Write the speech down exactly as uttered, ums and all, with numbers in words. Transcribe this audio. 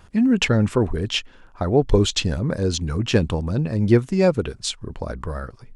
in return for which I will post him as no gentleman and give the evidence," replied Brierly.